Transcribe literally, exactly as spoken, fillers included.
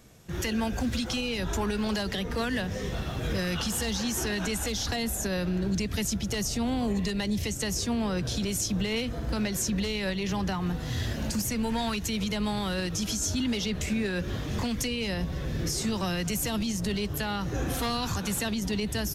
Tellement compliqué pour le monde agricole, euh, qu'il s'agisse des sécheresses euh, ou des précipitations ou de manifestations euh, qui les ciblaient, comme elles ciblaient euh, les gendarmes. Tous ces moments ont été évidemment euh, difficiles, mais j'ai pu euh, compter euh, sur euh, des services de l'État forts, des services de l'État